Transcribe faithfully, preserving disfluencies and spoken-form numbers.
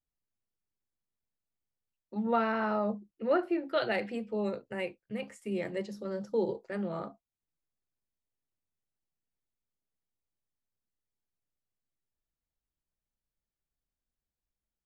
Wow. What if you've got like people like next to you and they just want to talk? Then what?